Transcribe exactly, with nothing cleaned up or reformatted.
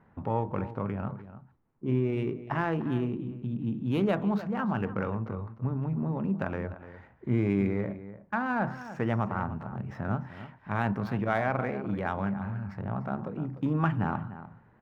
un poco la historia, ¿no? Y, ah, y, y, y- y ella, ¿cómo se llama? Le pregunto. Muy, muy, muy bonita, le digo. Y, ah, se llama tanto, me dice, ¿no? Ah, entonces yo agarré y ya, bueno, ah, se llama tanto. Y, y más nada.